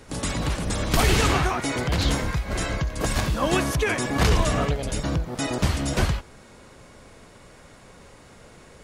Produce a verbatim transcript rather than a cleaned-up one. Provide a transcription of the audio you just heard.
No escape.